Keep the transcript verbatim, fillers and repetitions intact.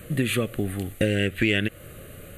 de joie pour vous. Et puis,